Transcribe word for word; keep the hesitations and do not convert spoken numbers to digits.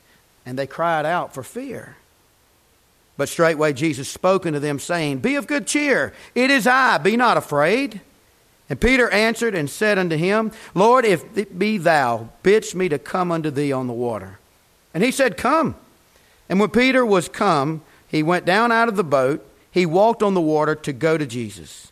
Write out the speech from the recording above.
And they cried out for fear. But straightway Jesus spoke unto them, saying, Be of good cheer, it is I, be not afraid. And Peter answered and said unto him, Lord, if it be thou, bidst me to come unto thee on the water. And he said, Come. And when Peter was come, he went down out of the boat, he walked on the water to go to Jesus.